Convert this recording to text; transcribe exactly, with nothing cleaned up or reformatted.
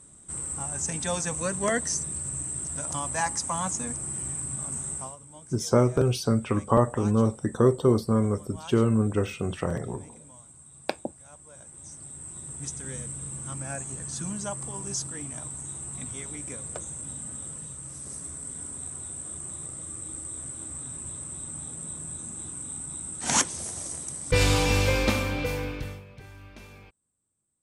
Uh, Saint Joseph Woodworks, the uh, back sponsor. Um, all the, monks the southern central part of North Dakota was known as the German-Russian Triangle. God bless. Mister Ed, I'm out of here. As soon as I pull this screen out, and here we go.